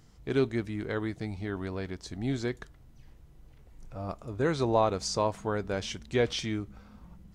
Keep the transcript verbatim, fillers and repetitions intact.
It'll give you everything here related to music. Uh, there's a lot of software that should get you